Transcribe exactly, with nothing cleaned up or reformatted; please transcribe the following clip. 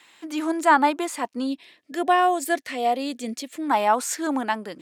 दिहुनजानाय बेसादनि गोबाव जोरथायारि दिन्थिफुंनायाव सोमोनांदों!